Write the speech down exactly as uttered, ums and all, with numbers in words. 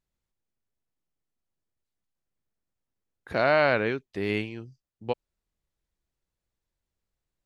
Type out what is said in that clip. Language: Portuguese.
Cara, eu tenho.